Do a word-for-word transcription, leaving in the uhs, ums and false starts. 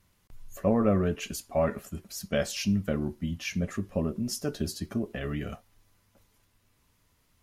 Florida Ridge is part of the Sebastian-Vero Beach Metropolitan Statistical Area.